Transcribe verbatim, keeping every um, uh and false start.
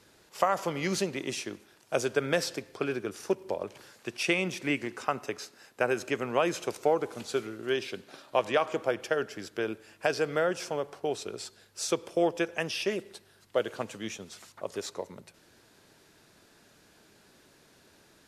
Far from using the issue as a domestic political football, the changed legal context that has given rise to further consideration of the Occupied Territories Bill has emerged from a process supported and shaped by the contributions of this government.